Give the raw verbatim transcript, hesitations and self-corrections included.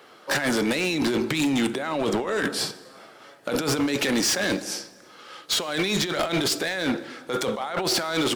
kinds of names and beating you down with words. That doesn't make any sense. So I need you to understand that the Bible's telling us